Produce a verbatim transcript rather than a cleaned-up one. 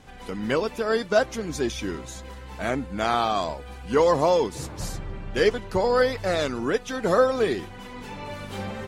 to military veterans issues. And now, your hosts, David Corey and Richard Hurley.